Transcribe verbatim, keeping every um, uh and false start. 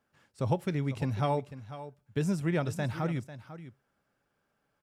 So hopefully we, so can, hopefully help we can help business really understand, business really how, understand do you how do you